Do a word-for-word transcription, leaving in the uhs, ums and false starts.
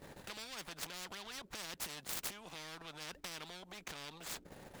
Come on, if it's not really a pet, it's too hard when that animal becomes